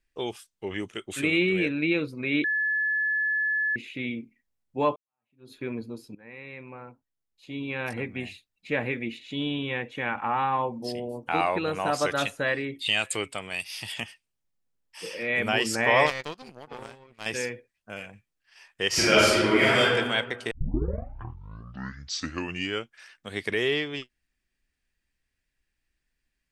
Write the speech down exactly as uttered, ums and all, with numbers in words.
Ou, ouvi o, pri- o filme Li, primeiro. li os livros, assisti boa parte dos filmes no cinema, tinha Também. revis, tinha revistinha, tinha Sim. álbum, tudo que Álbum, nossa, lançava eu da tinha, série, tinha tudo também. E é, na escola, todo boneco, mundo, né? Mas pôster. é, esses. Eu lembro que teve uma época que a gente se reunia no recreio e